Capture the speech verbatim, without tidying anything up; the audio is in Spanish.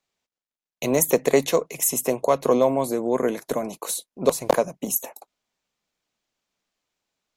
En este trecho existen cuatro lomos de burro electrónicos, dos en cada pista.